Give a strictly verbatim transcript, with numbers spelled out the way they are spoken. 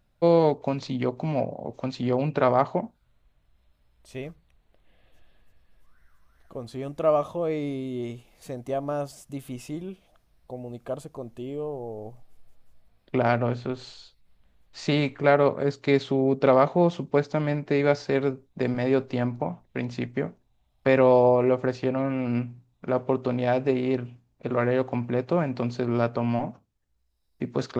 consiguió como, consiguió un trabajo. Sí, consiguió un trabajo y sentía más difícil comunicarse contigo. o- Claro, eso es. Sí, claro, es que su trabajo supuestamente iba a ser de medio tiempo, al principio, pero le ofrecieron la oportunidad de ir el horario completo, entonces la tomó. Y pues